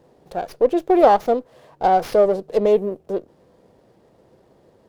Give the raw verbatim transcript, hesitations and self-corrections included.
test, which is pretty awesome. Uh, so it made the